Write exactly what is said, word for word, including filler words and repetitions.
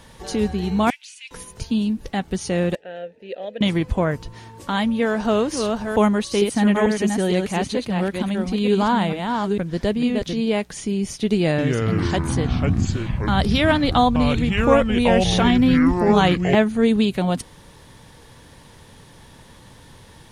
To the March sixteenth episode of the Albany Report. I'm your host, former State Senator Cecilia Kachik, and we're coming to you live from the W G X C studios yeah. in Hudson. Hudson. Uh, here on the Albany uh, Report, the we are Albany shining light every week on what's